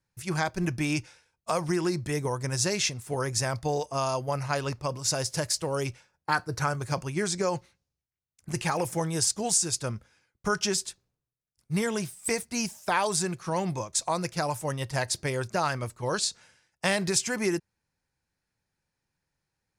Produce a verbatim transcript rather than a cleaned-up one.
If you happen to be a really big organization, for example, uh, one highly publicized tech story at the time a couple of years ago, the California school system purchased nearly fifty thousand Chromebooks on the California taxpayer's dime, of course, and distributed